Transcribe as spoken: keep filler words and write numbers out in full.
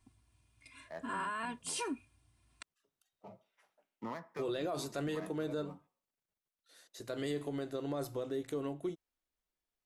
É. Ah, não é tão... Pô, legal, você tá me recomendando. Você tá me recomendando umas bandas aí que eu não conheço.